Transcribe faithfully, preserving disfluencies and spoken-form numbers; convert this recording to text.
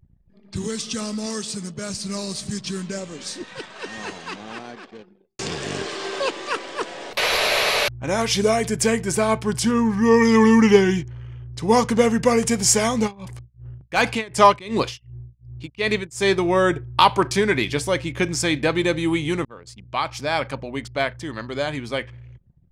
To wish John Morrison the best in all his future endeavors. Oh, my goodness. And I should like to take this opportunity to welcome everybody to the Sound Off. Guy can't talk English. He can't even say the word opportunity, just like he couldn't say W W E Universe. He botched that a couple weeks back, too. Remember that? He was like,